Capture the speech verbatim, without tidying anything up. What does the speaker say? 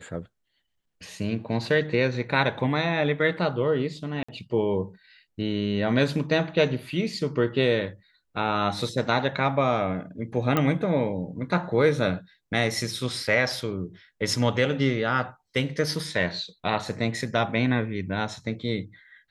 sabe? Sim, com certeza. E, cara, como é libertador isso, né? Tipo, e ao mesmo tempo que é difícil, porque a sociedade acaba empurrando muito, muita coisa, né? Esse sucesso, esse modelo de, ah, tem que ter sucesso, ah, você tem que se dar bem na vida, ah, você tem que